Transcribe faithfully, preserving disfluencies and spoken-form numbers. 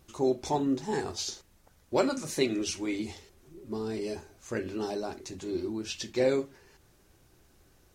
called Pond House. One of the things we, my uh, friend and I, liked to do was to go